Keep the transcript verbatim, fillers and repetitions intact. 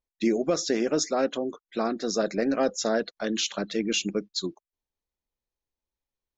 Die Oberste Heeresleitung plante seit längerer Zeit einen strategischen Rückzug.